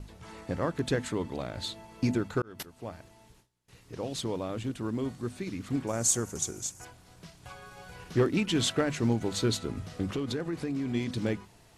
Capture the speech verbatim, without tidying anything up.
and architectural glass, either curved or flat. It also allows you to remove graffiti from glass surfaces. Your Aegis scratch removal system includes everything you need to make